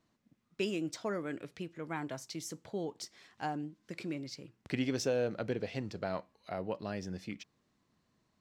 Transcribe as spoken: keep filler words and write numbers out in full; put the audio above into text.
being tolerant of people around us to support um, the community. Could you give us a, a bit of a hint about uh, what lies in the future?